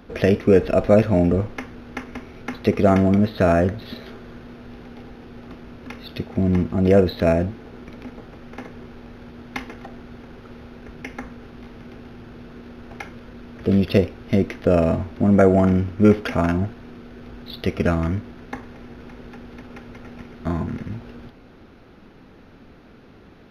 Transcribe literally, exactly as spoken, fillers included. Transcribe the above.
plate with upright holder, stick it on one of the sides, stick one on the other side, then you take, take the one by one roof tile, stick it on, um,